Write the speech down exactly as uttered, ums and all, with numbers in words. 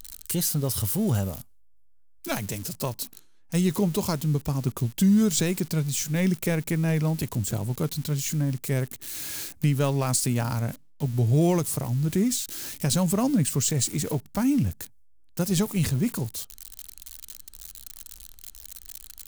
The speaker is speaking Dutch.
christenen dat gevoel hebben? Nou, ik denk dat dat... En je komt toch uit een bepaalde cultuur, zeker traditionele kerk in Nederland. Ik kom zelf ook uit een traditionele kerk die wel de laatste jaren ook behoorlijk veranderd is. Ja, zo'n veranderingsproces is ook pijnlijk. Dat is ook ingewikkeld.